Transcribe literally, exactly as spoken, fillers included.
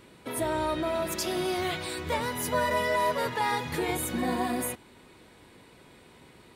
It's almost here, that's what I love about Christmas.